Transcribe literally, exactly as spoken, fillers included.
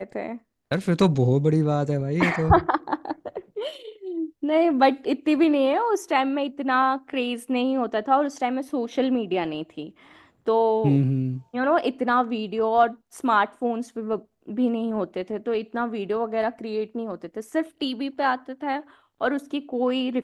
थे। यार फिर तो बहुत बड़ी बात है भाई ये तो। नहीं बट इतनी भी नहीं है, उस टाइम में इतना क्रेज नहीं होता था और उस टाइम में सोशल मीडिया नहीं थी। तो हम्म हम्म। यू नो इतना वीडियो और स्मार्टफोन्स भी भी नहीं होते थे, तो इतना वीडियो वगैरह क्रिएट नहीं होते थे, सिर्फ टीवी पे आते थे और उसकी कोई